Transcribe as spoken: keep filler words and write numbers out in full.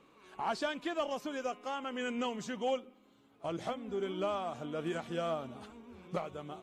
عشان كذا الرسول إذا قام من النوم شو يقول؟ الحمد لله الذي أحيانا بعدما